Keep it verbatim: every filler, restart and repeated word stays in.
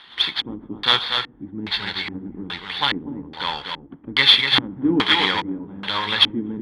six months or so, he's mentioned he didn't really play golf. I guess you can't do a video unless you